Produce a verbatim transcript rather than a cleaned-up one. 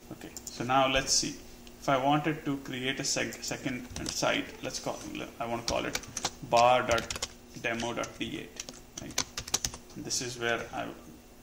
Okay, so now let's see. If I wanted to create a seg second site, let's call I want to call it bar dot demo dot d eight. Right? This is where I